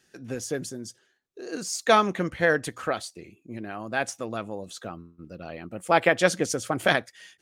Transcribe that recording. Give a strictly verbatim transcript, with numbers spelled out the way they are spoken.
The Simpsons scum compared to Krusty. You know, that's the level of scum that I am. But Flat Cat Jessica says, fun fact,